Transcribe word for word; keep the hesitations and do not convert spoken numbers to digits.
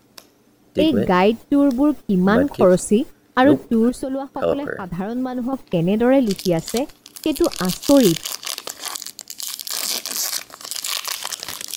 এই গাইড ট্যুৰবোৰ কিমান খৰচী আৰু ট্যুৰ চলোৱাসকলে সাধাৰণ মানুহক কেনেদৰে লুটি আছে সেইটো আচৰিত